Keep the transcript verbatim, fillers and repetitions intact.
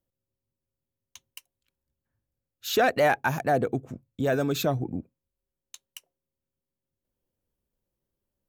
Sha ɗaya a haɗa da uku ya zama sha huɗu.